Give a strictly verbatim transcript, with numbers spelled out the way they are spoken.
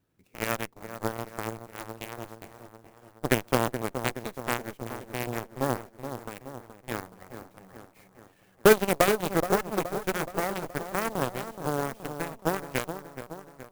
chaotic whatever. Okay, so I'm going to talk about Congress President Biden's reportedly considered filing for term limits for Supreme Court justice.